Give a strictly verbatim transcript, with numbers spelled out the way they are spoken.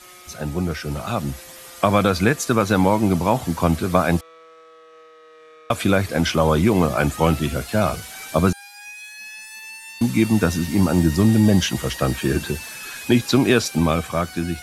Es ist ein wunderschöner Abend. Aber das Letzte, was er morgen gebrauchen konnte, war ein vielleicht ein schlauer Junge, ein freundlicher Kerl. Aber zugeben, dass es ihm an gesundem Menschenverstand fehlte. Nicht zum ersten Mal fragte sich